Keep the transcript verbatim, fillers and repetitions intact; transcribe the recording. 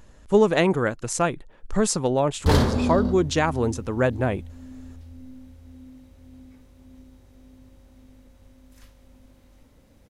Full of anger at the sight, Percival launched one of his hardwood javelins at the Red Knight.